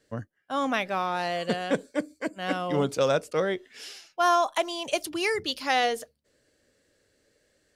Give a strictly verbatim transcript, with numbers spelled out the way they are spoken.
Oh my God. Uh, no. You want to tell that story? Well, I mean, it's weird because